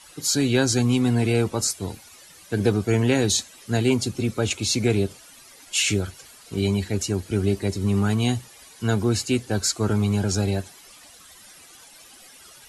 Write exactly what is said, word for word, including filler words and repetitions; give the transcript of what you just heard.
Оце я за ними ныряю под стол. Когда выпрямляюсь, на ленте три пачки сигарет. Черт, я не хотел привлекать внимание, но гости так скоро меня разорят.